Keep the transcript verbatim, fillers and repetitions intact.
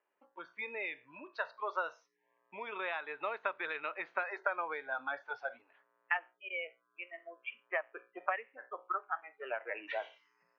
Pues tiene muchas cosas muy reales, ¿no? Esta, teleno- esta, esta novela, maestra Sabina. Así es, tiene muchísima, te parece asombrosamente la realidad.